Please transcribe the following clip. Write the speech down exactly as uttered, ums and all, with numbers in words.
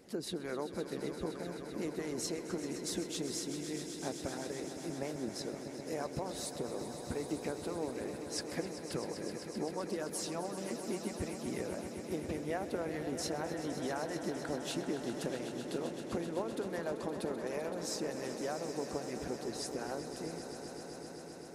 Sulle robe dell'epoca e dei secoli successivi appare immenso, è apostolo, predicatore, scrittore, uomo di azione e di preghiera, impegnato a realizzare l'ideale del Concilio di Trento, coinvolto nella controversia e nel dialogo con i protestanti,